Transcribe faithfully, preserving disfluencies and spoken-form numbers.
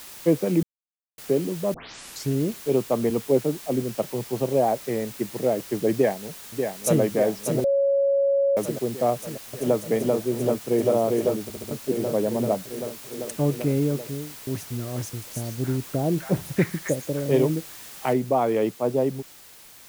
puedes alimentar los datos, sí, pero también lo puedes alimentar con cosas real, en tiempo real, que es la idea, ¿no? idea, ¿no? Sí, o sea, la idea es sí. Haz de cuenta que las velas desde las tres que les vaya mandando. Ok, ok. Uy, no, eso está brutal. Está pero ahí va, de ahí para allá hay